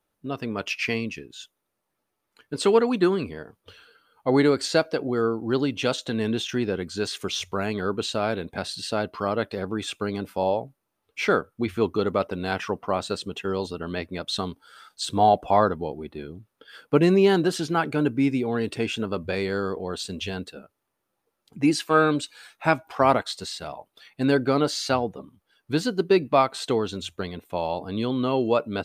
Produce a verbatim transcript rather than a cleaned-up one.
nothing much changes. And so what are we doing here? Are we to accept that we're really just an industry that exists for spraying herbicide and pesticide product every spring and fall? Sure, we feel good about the natural process materials that are making up some small part of what we do. But in the end, this is not going to be the orientation of a Bayer or a Syngenta. These firms have products to sell, and they're going to sell them. Visit the big box stores in spring and fall, and you'll know what